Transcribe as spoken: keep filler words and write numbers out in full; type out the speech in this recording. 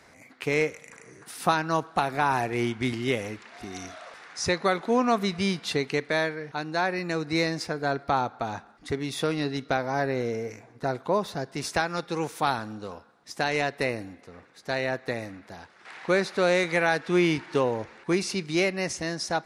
che fanno pagare i biglietti. Se qualcuno vi dice che per andare in udienza dal Papa c'è bisogno di pagare qualcosa, ti stanno truffando. Stai attento, stai attenta. Questo è gratuito, qui si viene senza